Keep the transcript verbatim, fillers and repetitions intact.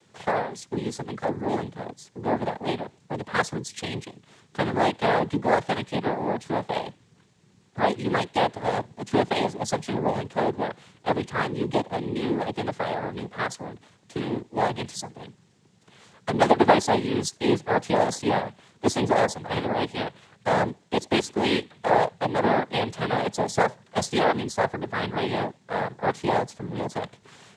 Schools and government accounts. The password's changing. Do you like that? Do you like that? Do you like that? Right? You like that? The truth is essentially rolling code where every time you get a new identifier or a new password to log into something. Another device I use is R T L C I. This is awesome right here. Um, it's basically uh, another antenna. It's also S D R means software defined radio. Uh, R T L, it's from Realtek.